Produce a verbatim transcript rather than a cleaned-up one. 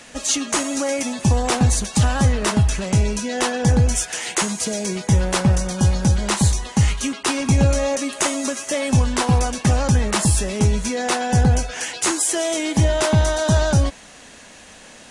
What you've been waiting for, so tired of players and takers. You give your everything, but they want more. I'm coming to save ya, to save ya.